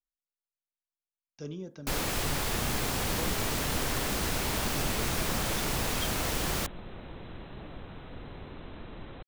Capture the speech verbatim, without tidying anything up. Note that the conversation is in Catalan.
Tenia també